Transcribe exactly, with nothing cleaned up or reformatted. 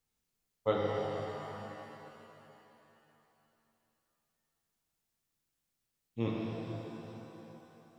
Ouais. Hmm.